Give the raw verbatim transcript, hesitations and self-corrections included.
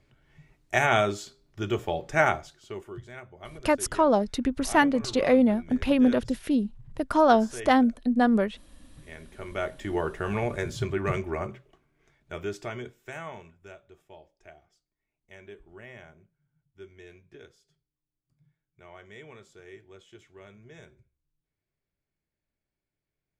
as the default task. So for example, I'm going to cat's collar to be presented to the owner on payment of the fee. The collar stamped and numbered. And come back to our terminal and simply run grunt. Now this time it found that default task and it ran the min dist. Now I may want to say, let's just run min.